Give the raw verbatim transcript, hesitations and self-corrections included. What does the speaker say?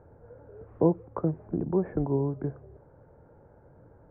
окко любовь и голуби